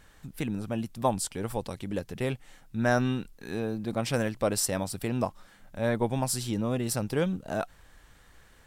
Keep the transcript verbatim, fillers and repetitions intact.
filmene som er litt vanskeligere å få tak i billetter til, men uh, du kan generelt bare se masse film da. Uh, gå på masse kinoer i sentrum. Uh,